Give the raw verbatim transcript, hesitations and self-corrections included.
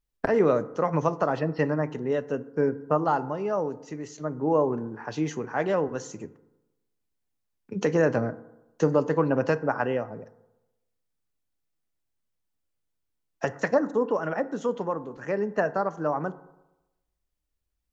ايوه، تروح مفلتر عشان سنانك اللي هي تت- تطلع الميه وتسيب السمك جوه والحشيش والحاجه وبس كده. انت كده تمام. تفضل تاكل نباتات بحريه وحاجات. تخيل صوته، انا بحب صوته برضه. تخيل انت تعرف لو عملت